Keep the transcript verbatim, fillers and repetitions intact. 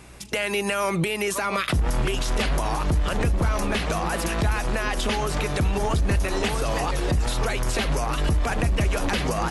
Standing on business, I'm a big stepper. Underground methods, top notch hoes, get the most, not the lesser. Straight terror, product of your error.